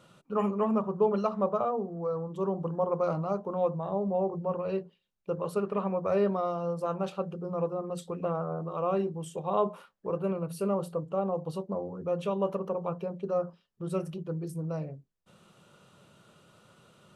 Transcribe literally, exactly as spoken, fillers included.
نروح نروح ناخد لهم اللحمه بقى و- ونزورهم بالمره بقى هناك ونقعد معاهم، وهو بالمره ايه تبقى صله رحم، ويبقى ايه ما زعلناش حد بينا، رضينا الناس كلها القرايب والصحاب، ورضينا نفسنا واستمتعنا واتبسطنا، ويبقى ان شاء الله ثلاث اربع ايام كده لذاذ جدا باذن الله يعني.